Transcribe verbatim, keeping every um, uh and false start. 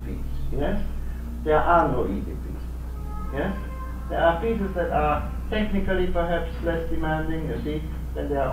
Yes? There are no easy pieces. Yes? There are pieces that are technically perhaps less demanding, you see, than there are